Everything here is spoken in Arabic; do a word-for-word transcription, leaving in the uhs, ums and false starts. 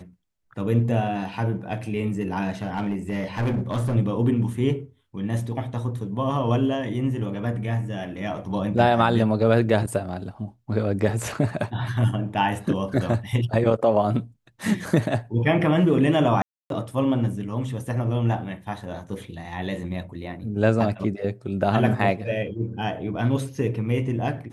طب انت حابب اكل ينزل عشان عامل ازاي؟ حابب اصلا يبقى اوبن بوفيه والناس تروح تاخد في اطباقها، ولا ينزل وجبات جاهزة اللي هي اطباق انت لا يا معلم، تقدمها؟ وجبات جاهزة يا معلم، وجبات جاهزة. انت عايز توفر. ايوه طبعا. وكان كمان بيقول لنا لو عايز اطفال ما ننزلهمش، بس احنا قلنا لهم لا، ما ينفعش، ده طفل يعني لازم ياكل يعني. لازم حتى اكيد ياكل، ده قال اهم لك بس حاجة. يبقى يبقى نص كمية الاكل